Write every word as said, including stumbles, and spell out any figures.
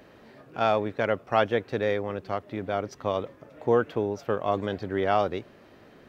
Uh, we've got a project today I want to talk to you about. It's called Core Tools for Augmented Reality.